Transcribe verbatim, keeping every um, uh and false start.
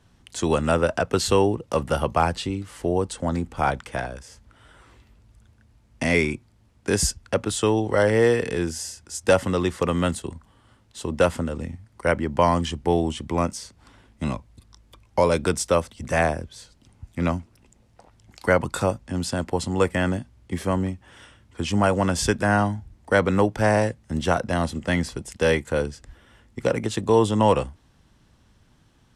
to another episode of the Hibachi four twenty podcast. Hey, this episode right here is it's definitely for the mental. So definitely grab your bongs, your bowls, your blunts, you know, all that good stuff, your dabs, you know. Grab a cup, you know what I'm saying, pour some liquor in it, you feel me? Because you might want to sit down, grab a notepad, and jot down some things for today because you got to get your goals in order.